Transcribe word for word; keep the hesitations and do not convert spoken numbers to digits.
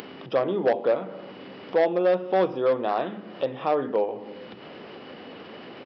Johnnie Walker, Formula four zero nine and Haribo.